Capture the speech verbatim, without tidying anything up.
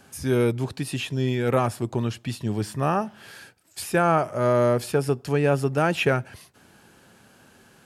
двохтисячний раз виконуєш пісню «Весна». Вся, вся твоя задача